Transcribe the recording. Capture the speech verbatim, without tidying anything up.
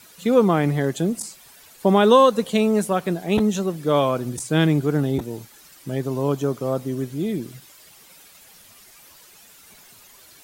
You are my inheritance. For my lord the king is like an angel of God in discerning good and evil. May the Lord your God be with you.